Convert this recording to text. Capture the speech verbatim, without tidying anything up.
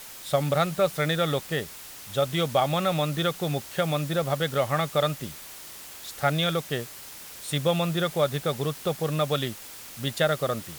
ସମ୍ଭ୍ରାନ୍ତ ଶ୍ରେଣୀର ଲୋକେ ଯଦିଓ ବାମନ ମନ୍ଦିରକୁ ମୁଖ୍ୟ ମନ୍ଦିର ଭାବେ ଗ୍ରହଣ କରନ୍ତି, ସ୍ଥାନୀୟ ଲୋକେ ଶିବ ମନ୍ଦିରକୁ ଅଧିକ ଗୁରୁତ୍ୱପୂର୍ଣ୍ଣ ବୋଲି ବିଚାର କରନ୍ତି ।